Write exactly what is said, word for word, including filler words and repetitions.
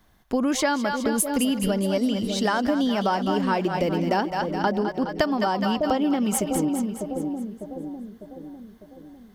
ಪುರುಷ ಮತ್ತು ಸ್ತ್ರೀ ಧ್ವನಿಯಲ್ಲಿ ಶ್ಲಾಘನೀಯವಾಗಿ ಹಾಡಿದ್ದರಿಂದ ಅದು ಉತ್ತಮವಾಗಿ ಪರಿಣಮಿಸಿತು.